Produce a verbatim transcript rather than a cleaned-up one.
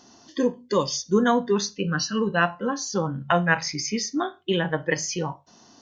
Constructors d'una autoestima saludable són el narcisisme i la depressió.